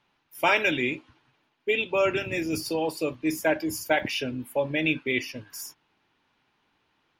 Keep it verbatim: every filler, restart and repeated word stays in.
Finally, pill burden is a source of dissatisfaction for many patients.